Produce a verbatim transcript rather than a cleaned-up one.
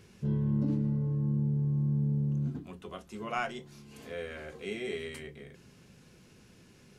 molto particolari, eh, e, e